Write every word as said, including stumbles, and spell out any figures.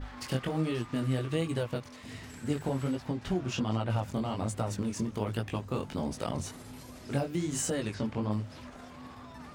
kartonger ut med en hel vägg därför att det kom från ett kontor som man hade haft någon annanstans men liksom inte orkat plocka upp någonstans. Och det här visar ju liksom på någon